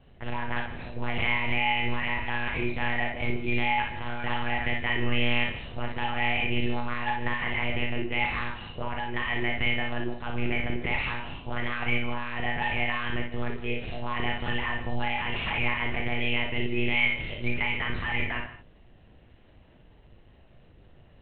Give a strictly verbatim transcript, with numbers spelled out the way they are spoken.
التنوير والزوائد وعرفنا العلم المتاحة وعرفنا المفيدة والمقومات المتاحة ونعرضها على رأي العام التونسي وعلى كل أقوى الحياة المدنية في البلاد لكي تنخرط